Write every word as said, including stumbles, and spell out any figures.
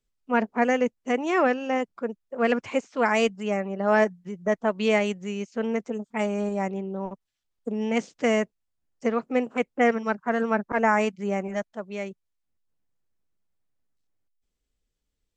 مرحلة للتانية، ولا كنت ولا بتحسه عادي يعني، اللي هو دي- ده طبيعي، دي سنة الحياة يعني، انه الناس ت- تروح من حتة من مرحلة لمرحلة عادي يعني، ده الطبيعي.